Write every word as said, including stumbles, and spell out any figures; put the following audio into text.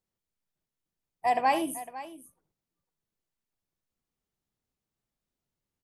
advice advice